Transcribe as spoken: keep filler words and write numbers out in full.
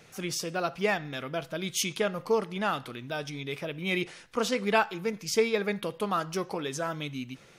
Trisse dalla P M Roberta Licci, che hanno coordinato le indagini dei carabinieri, proseguirà il ventisei e il ventotto maggio con l'esame di